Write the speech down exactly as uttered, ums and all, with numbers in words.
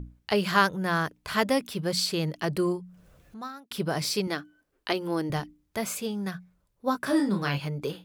ꯑꯩꯍꯥꯛꯅ ꯊꯥꯗꯈꯤꯕ ꯁꯦꯟ ꯑꯗꯨ ꯃꯥꯡꯈꯤꯕ ꯑꯁꯤꯅ ꯑꯩꯉꯣꯟꯗ ꯇꯁꯦꯡꯅ ꯋꯥꯈꯜ ꯅꯨꯡꯉꯥꯏꯍꯟꯗꯦ ꯫